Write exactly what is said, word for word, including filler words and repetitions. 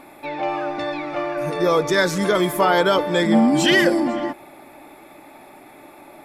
Yo, Jazz, you got me fired up, nigga. Yeah.